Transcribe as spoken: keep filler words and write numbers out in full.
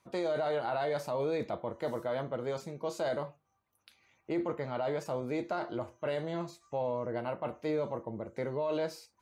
partido era Arabia Saudita. ¿Por qué? Porque habían perdido cinco cero. Y porque en Arabia Saudita los premios por ganar partido, por convertir goles,